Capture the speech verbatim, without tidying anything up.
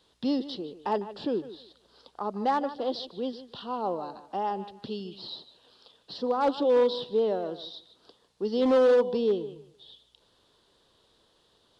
beauty and truth are manifest with power and peace throughout all spheres, within all beings.